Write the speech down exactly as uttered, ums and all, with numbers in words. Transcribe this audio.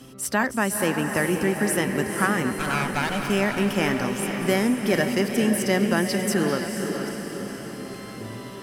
Start by saving thirty-three percent with Prime on body care and candles. Then get a fifteen stem bunch of tulips.